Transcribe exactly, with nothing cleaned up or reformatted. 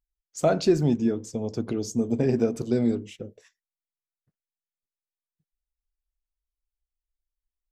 Sanchez miydi yoksa motocross'un adı neydi hatırlamıyorum şu an.